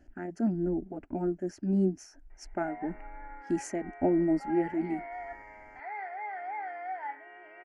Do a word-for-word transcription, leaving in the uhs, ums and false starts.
I don't know what all this means, Spargo, he said almost wearily.